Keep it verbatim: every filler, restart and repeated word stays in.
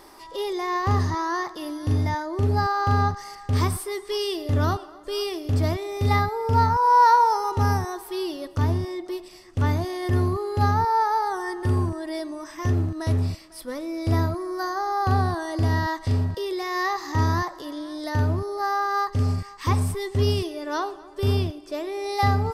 ilaha illallah, hasbi rabbi jallallah, ma fi qalbi ghayrullah, nur Muhammad sallallahu, la ilaha illallah, hasbi rabbi jallallah.